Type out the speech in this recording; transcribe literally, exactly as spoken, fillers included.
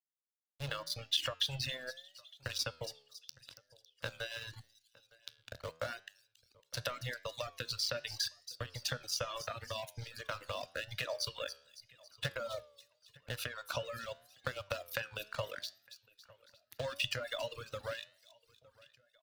you know, some instructions here. Pretty simple. And then go back. So down here at the left, there's a settings where you can turn the sound on and off, the music on and off, and you can also like pick a your favorite color. It'll bring up that family of colors. Or if you drag it all the way to the right,